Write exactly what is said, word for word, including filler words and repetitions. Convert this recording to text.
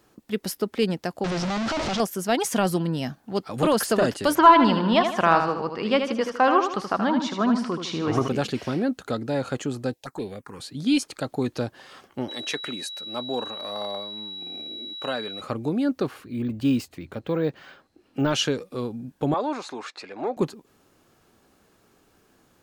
При поступлении такого звонка, пожалуйста, звони сразу мне. Вот а просто вот, кстати, вот позвони мне сразу, вот, и я тебе скажу, что со мной ничего не случилось. Мы подошли к моменту, когда я хочу задать такой вопрос. Есть какой-то чек-лист, набор э, правильных аргументов или действий, которые наши э, помоложе слушатели могут